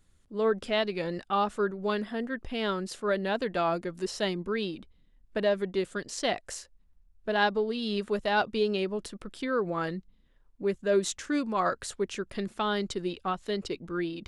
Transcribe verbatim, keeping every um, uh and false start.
Lord Cadogan offered one hundred pounds for another dog of the same breed, but of a different sex. But I believe, without being able to procure one, with those true marks which are confined to the authentic breed.